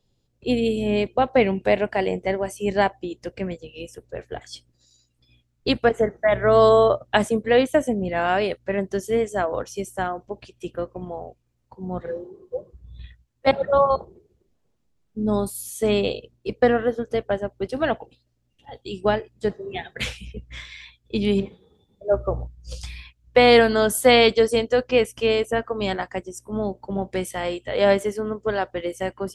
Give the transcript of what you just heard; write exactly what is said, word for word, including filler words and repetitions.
Y dije, voy a pedir un perro caliente, algo así rapidito que me llegue super flash. Y pues el perro a simple vista se miraba bien, pero entonces el sabor sí estaba un poquitico como, como re duro. Pero no sé, y- pero resulta y pasa, pues yo me lo comí. Igual yo tenía hambre. Y yo dije, me lo como. Pero no sé, yo siento que es que esa comida en la calle es como, como pesadita. Y a veces uno por la pereza de cocinar